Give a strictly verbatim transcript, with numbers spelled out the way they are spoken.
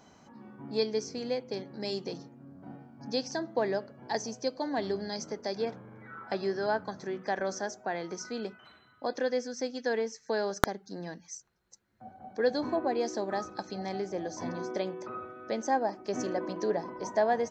y el desfile del May Day. Jackson Pollock asistió como alumno a este taller, ayudó a construir carrozas para el desfile. Otro de sus seguidores fue Oscar Quiñones. Produjo varias obras a finales de los años treinta. Pensaba que si la pintura estaba